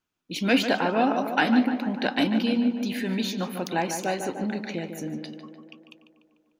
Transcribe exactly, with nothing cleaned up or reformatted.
Ich möchte aber auf einige Punkte eingehen, die für mich noch vergleichsweise ungeklärt sind.